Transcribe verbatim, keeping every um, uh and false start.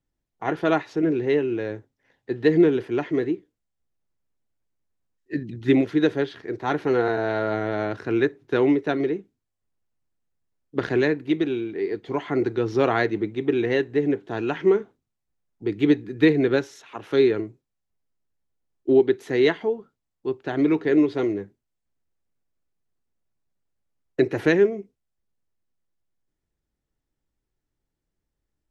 عارف يالا حسين اللي هي ال الدهنة اللي في اللحمة دي، د دي مفيدة فشخ، أنت عارف أنا خلّيت أمي تعمل إيه؟ باخلّيها تجيب ال تروح عند الجزار عادي، بتجيب اللي هي الدهن بتاع اللحمة، بتجيب الد دهن بس حرفيًا، وبتسيّحه وبتعمله كإنه سمنة. أنت فاهم؟